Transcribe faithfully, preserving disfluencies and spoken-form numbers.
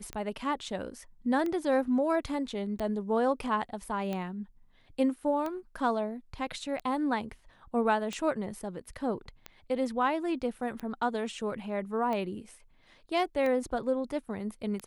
by the cat shows, none deserve more attention than the Royal Cat of Siam. In form, color, texture, and length, or rather shortness of its coat, it is widely different from other short-haired varieties. Yet there is but little difference in its